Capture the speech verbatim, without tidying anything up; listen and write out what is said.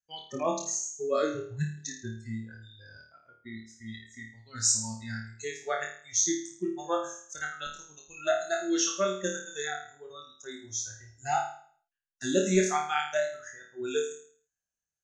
نقطة العطف هو أيضا مهم جدا في في في في موضوع الصواب، يعني كيف واحد يصيب في كل مرة فنحن نتركه نقول لا لا هو شغال كذا كذا يعني هو الرجل طيب وصحيح، لا، الذي يفعل معك دائما خير هو الذي